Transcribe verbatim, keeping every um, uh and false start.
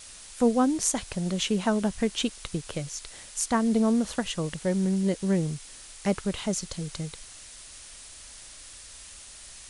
For one second, as she held up her cheek to be kissed, standing on the threshold of her moonlit room, Edward hesitated.